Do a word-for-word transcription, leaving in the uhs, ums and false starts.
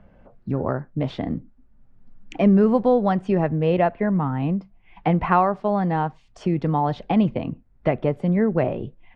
your mission. Immovable once you have made up your mind, and powerful enough to demolish anything that gets in your way